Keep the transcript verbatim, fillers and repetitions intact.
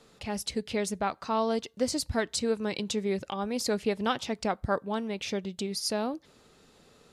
Podcast, Who Cares About College? This is part two of my interview with Ami, so if you have not checked out part one, make sure to do so.